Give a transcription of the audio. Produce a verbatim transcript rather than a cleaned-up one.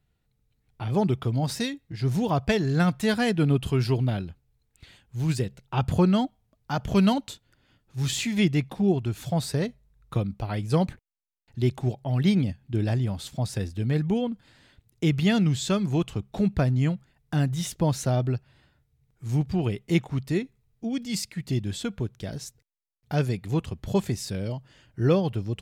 Avant de commencer, je vous rappelle l'intérêt de notre journal. Vous êtes apprenant, apprenante, vous suivez des cours de français, comme par exemple les cours en ligne de l'Alliance française de Melbourne, eh bien nous sommes votre compagnon indispensable. Vous pourrez écouter ou discuter de ce podcast avec votre professeur lors de votre